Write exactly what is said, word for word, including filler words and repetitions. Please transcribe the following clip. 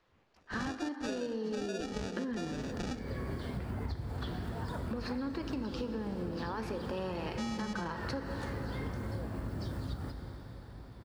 ハーブティー、うんもうその時の気分に合わせてなんかちょっと